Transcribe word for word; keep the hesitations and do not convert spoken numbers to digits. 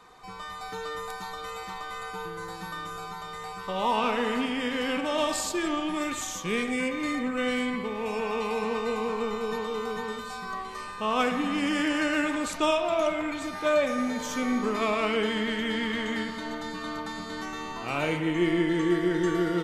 I hear the silver singing rainbows, I hear the stars dancing bright, I hear